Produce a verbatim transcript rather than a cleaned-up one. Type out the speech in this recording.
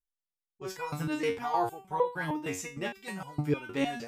Wisconsin is a powerful program with a significant home field advantage